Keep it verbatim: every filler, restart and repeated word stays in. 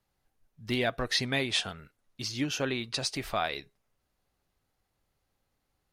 The approximation is usually justified.